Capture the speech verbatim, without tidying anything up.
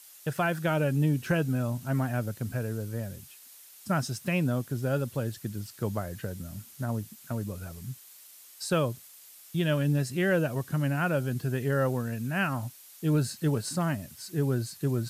if I've got a new treadmill, I might have a competitive advantage. It's not sustained though, because the other players could just go buy a treadmill. Now we now we both have them. So, you know, in this era that we're coming out of into the era we're in now, it was it was science. It was it was